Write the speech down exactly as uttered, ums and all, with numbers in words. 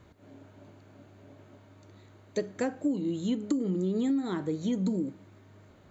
так какую еду мне не надо еду